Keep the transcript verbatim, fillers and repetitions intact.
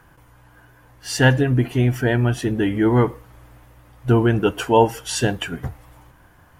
Satin became famous in Europe during the twelfth century.